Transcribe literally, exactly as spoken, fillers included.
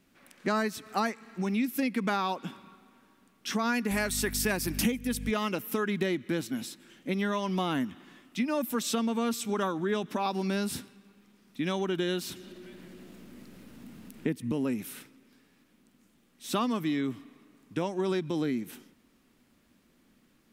Guys, I, when you think about trying to have success and take this beyond a thirty-day business in your own mind, do you know for some of us what our real problem is? Do you know what it is? It's belief. Some of you don't really believe.